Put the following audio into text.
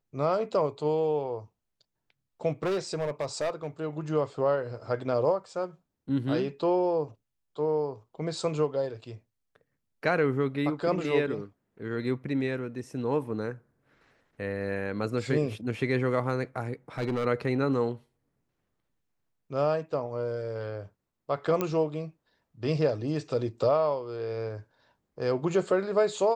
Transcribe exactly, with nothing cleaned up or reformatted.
Não, então, eu tô. Comprei essa semana passada, comprei o God of War Ragnarok, sabe? Aí Uhum. tô. Tô começando a jogar ele aqui. Cara, eu joguei o Bacana o jogo, hein? primeiro. Eu joguei o primeiro desse novo, né? É, mas não, che- Sim. não cheguei a jogar o Ra- a- Ragnarok ainda não. Ah, então, é. Bacana o jogo, hein? Bem realista ali e tal. É... É, o God of War ele vai só